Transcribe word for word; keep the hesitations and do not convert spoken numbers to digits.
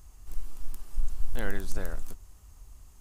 There it is there.